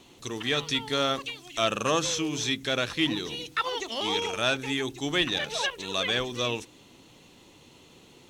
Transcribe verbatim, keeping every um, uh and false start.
Macrobiòtica, arrossos i carajillo. I Ràdio Cubelles, la veu del...